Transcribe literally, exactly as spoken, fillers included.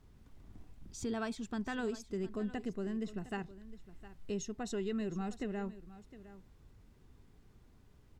Se lavais os pantalois, te de conta que poden desplazar. Eso pasoulle meu irmão este brao.